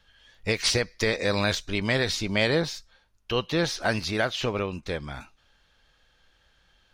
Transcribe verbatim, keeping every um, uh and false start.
Excepte en les primeres cimeres, totes han girat sobre un tema.